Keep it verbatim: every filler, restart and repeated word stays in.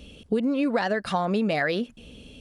Wouldn't you rather call me Mary?